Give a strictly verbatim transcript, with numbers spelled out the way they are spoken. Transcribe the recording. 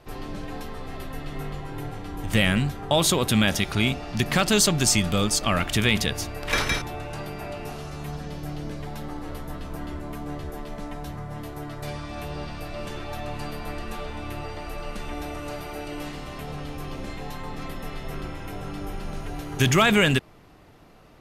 Then, also automatically, the cutters of the seatbelts are activated. The driver and the